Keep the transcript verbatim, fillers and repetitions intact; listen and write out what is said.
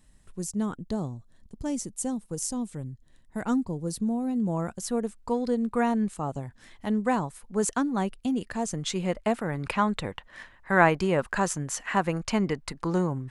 was not dull. The place itself was sovereign. Her uncle was more and more a sort of golden grandfather, and Ralph was unlike any cousin she had ever encountered, her idea of cousins having tended to gloom.